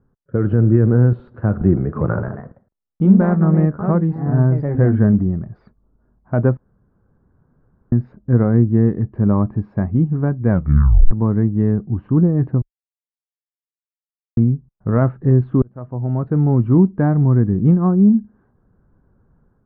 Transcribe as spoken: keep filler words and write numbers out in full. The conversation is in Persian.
پرژن بی ام اس تقدیم می کند. این برنامه کاری از پرژن بی ام اس. هدف ارائه اطلاعات صحیح و دقیق درباره اصول اعتقادی، رفع سوء تفاهمات موجود در مورد این آیین